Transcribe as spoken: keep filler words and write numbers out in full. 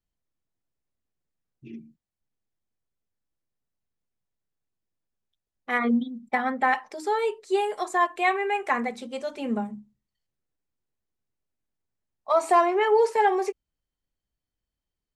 Ay, me encanta. ¿Tú sabes quién? O sea, que a mí me encanta, Chiquito Timbal. O sea, a mí me gusta la música